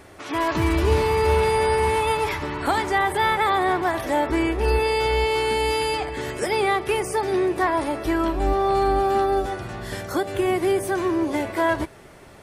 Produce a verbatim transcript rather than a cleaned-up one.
हो जा जरा मतलबी, दुनिया की सुनता है क्यों, खुद के भी सुन ले कभी।